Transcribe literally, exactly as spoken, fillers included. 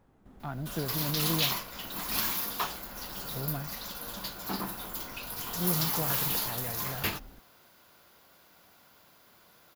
อ่านหนังสือที่มันไม่เรียนรู้ไหมนี่มันกลายเป็นข่าวใหญ่ไปแล้ว